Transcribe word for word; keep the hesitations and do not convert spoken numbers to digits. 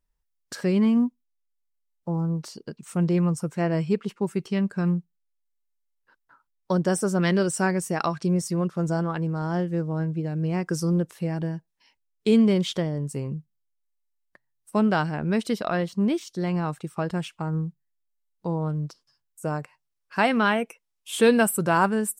Training und von dem unsere Pferde erheblich profitieren können. Und das ist am Ende des Tages ja auch die Mission von Sano Animal. Wir wollen wieder mehr gesunde Pferde in den Ställen sehen. Von daher möchte ich euch nicht länger auf die Folter spannen und sage, hi Mike, schön, dass du da bist.